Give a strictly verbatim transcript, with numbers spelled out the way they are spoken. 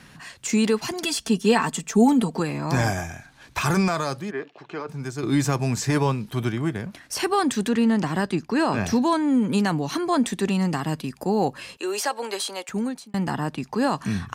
주의를 환기시키기에 아주 좋은 도구예요. 네. 다른 나라도 이래? 국회 같은 데서 의사봉 세 번 두드리고 이래요? 세 번 두드리는 나라도 있고요. 네. 두 번이나 뭐 한 번 두드리는 나라도 있고 의사봉 대신에 종을 치는 나라도 있고요. 음.